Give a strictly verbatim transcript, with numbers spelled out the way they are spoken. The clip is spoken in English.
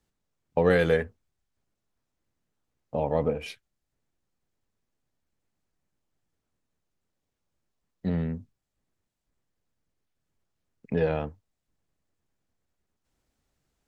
Oh, really? Oh, rubbish. Mm, yeah.